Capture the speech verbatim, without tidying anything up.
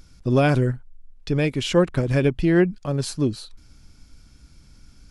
The latter, to make a shortcut, had appeared on a sluice.